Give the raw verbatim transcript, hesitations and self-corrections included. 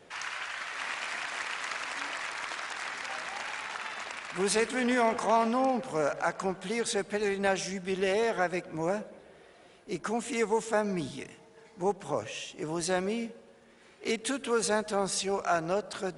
Vous êtes venus en grand nombre accomplir ce pèlerinage jubilaire avec moi et confier vos familles, vos proches et vos amis et toutes vos intentions à notre